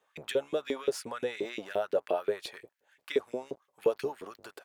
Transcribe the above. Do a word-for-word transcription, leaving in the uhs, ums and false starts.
જન્મદિવસ મને એ યાદ અપાવે છે કે હું વધુ વૃદ્ધ